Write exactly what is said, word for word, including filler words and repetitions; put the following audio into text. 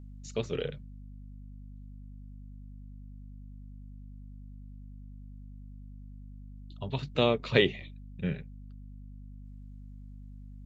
ですか、それ。アバター改変。うん。